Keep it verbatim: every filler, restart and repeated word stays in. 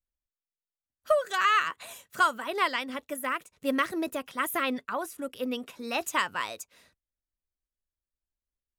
Hurra! Frau Weinerlein hat gesagt, wir machen mit der Klasse einen Ausflug in den Kletterwald.